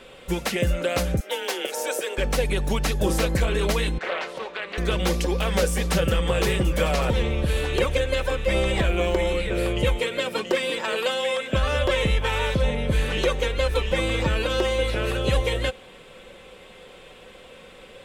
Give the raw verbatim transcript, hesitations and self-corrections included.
kugenda sisingatege kuti uzakale weka soga mutu amazita na malenga. You can never be alone. You can never be alone, my baby. You can never be alone.